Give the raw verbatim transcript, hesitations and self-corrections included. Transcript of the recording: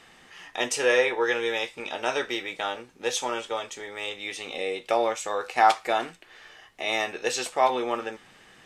And today we're going to be making another B B gun. This one is going to be made using a dollar store cap gun. And this is probably one of the